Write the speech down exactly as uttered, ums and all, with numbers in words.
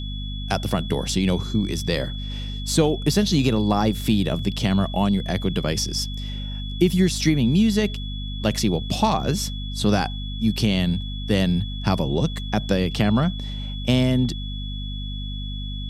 at the front door, so you know who is there. So essentially you get a live feed of the camera on your Echo devices. If you're streaming music, Lexi will pause so that you can then have a look at the camera. And